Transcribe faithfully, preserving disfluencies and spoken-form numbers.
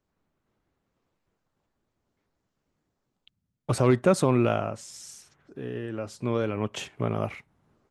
O sea, ahorita son las, eh, las nueve de la noche, van a dar.